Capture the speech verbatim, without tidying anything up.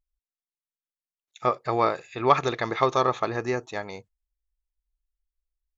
آه، هو الواحدة اللي كان بيحاول يتعرف عليها ديت يعني